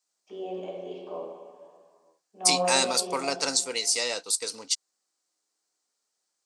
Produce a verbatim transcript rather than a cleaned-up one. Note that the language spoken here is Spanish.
sí, el, el disco. No, Sí, bueno, además por la buenísimo. transferencia de datos que es mucho.